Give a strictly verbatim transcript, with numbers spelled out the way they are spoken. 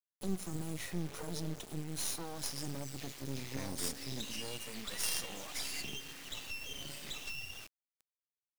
Information present in the source is inevitably lost in observing the source.